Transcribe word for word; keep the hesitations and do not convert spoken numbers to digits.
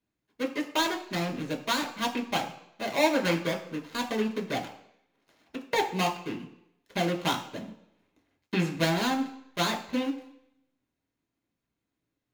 which despite its name is a bright, happy place where all the Regrets live happily together. Except Moxie, Kelly Clarkson. She's round, bright pink,